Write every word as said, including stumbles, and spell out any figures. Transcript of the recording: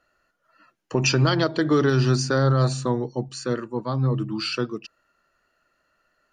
Poczynania tego reżysera są obserwowane od dłuższego czasu.